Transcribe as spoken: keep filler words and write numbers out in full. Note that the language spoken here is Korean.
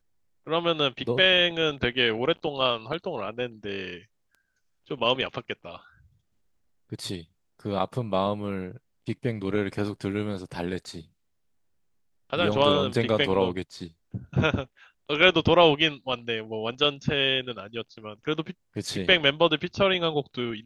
그러면은 너, 빅뱅은 되게 오랫동안 활동을 안 했는데 좀 마음이 아팠겠다. 그치. 그 아픈 마음을 빅뱅 노래를 계속 들으면서 달랬지. 이 가장 형들 좋아하는 언젠간 빅뱅 노 돌아오겠지. 어, 그래도 돌아오긴 왔네. 뭐 완전체는 아니었지만 그래도 빅, 그치. 빅뱅 멤버들 피처링한 곡도